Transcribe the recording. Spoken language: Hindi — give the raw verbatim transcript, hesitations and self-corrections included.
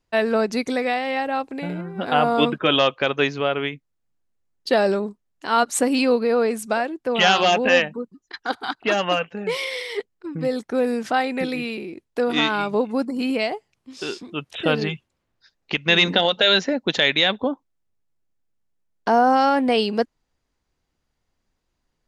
लॉजिक लगाया यार आपने। आप बुध अ, को लॉक कर दो इस बार भी। चलो, आप सही हो गए हो इस बार तो। क्या हाँ बात है। वो बुध। क्या बात है। बिल्कुल फाइनली। तो हाँ वो ए- बुध ही है। अच्छा जी। कितने दिन का हम्म। होता है वैसे, कुछ आइडिया आपको? आ, नहीं,